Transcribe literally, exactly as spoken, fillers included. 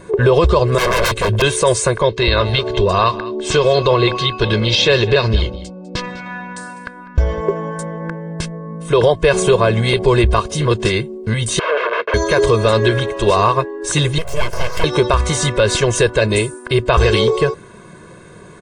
le recordman avec deux cent cinquante et un victoires, se rend dans l'équipe de Michel Bernier. Florent Père sera lui épaulé par Timothée, huitième, quatre-vingt-deux victoires, Sylvie, quelques participations cette année, et par Eric,